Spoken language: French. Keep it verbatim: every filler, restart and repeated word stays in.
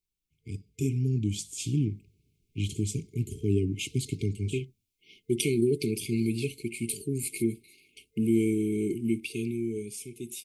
a tellement de style. J'ai trouvé ça incroyable. Je sais pas ce que t'en penses. Ok, en gros, t'es en train de me dire que tu trouves que le, le piano synthétique